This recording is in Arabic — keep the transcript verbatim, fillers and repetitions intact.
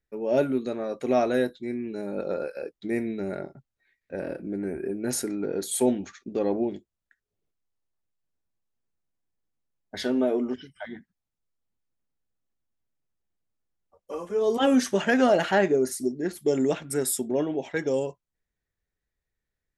وقال له ده انا طلع عليا اتنين آه، اتنين آه، من الناس السمر ضربوني، عشان ما يقولوش الحاجة. آه، والله مش محرجة ولا حاجة، بس بالنسبة لواحد زي السوبرانو محرجة اه.